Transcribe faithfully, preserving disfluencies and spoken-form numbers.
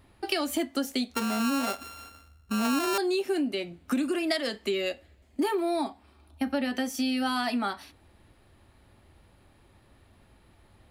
けをセットしていってももうもののにふんでぐるぐるになるっていう。でもやっぱり私は今